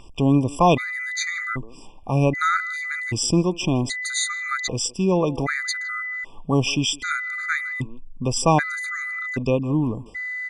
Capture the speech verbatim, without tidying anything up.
During the fight, I had not a single chance to steal a glance at her, where she stood beside the dead ruler.